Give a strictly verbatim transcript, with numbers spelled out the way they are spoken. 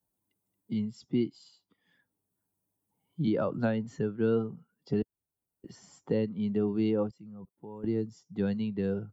In speech, he outlined several challenges that stand in the way of Singaporeans joining the